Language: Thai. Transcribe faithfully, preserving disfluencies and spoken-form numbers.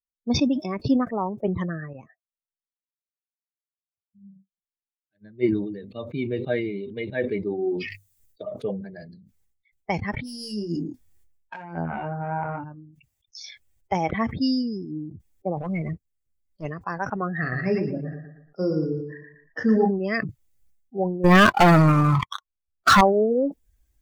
ไม่ใช่บิ๊กแอดที่นักร้องเป็นทนายอ่ะอันนั้นไม่รู้เลยเพราะพี่ไม่ค่อยไม่ค่อยไปดูเจาะจงขนาดนั้นแต่ถ้าพี่เอ่อแต่ถ้าพี่จะบอกว่าไงนะเดี๋ยวนะปาก็กำลังหาให้อยู่นะเออคือวงเนี้ยวงเนี้ยเออเขา